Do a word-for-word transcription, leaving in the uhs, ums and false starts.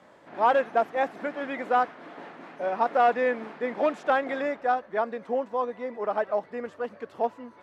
Gerade das erste Viertel, wie gesagt, hat da den, den Grundstein gelegt. Ja. Wir haben den Ton vorgegeben oder halt auch dementsprechend getroffen.